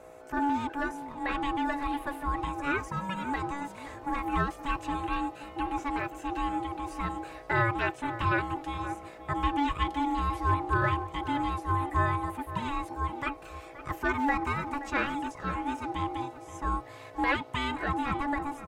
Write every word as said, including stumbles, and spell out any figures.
For me it was, my baby was alive for four days. There are so many mothers who have lost their children due to some accident, due to some uh, natural calamities. Uh, maybe an eighteen years old boy, eighteen years old girl, or fifty years old. But uh, for a mother, the child is always a baby. So my pain or the other mother's